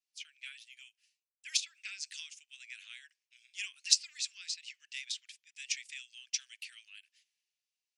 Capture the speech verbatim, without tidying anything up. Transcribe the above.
certain guys, and you go, there are certain guys in college football that get hired. Mm-hmm. You know, this is the reason why I said Hubert Davis would eventually fail long-term at Carolina.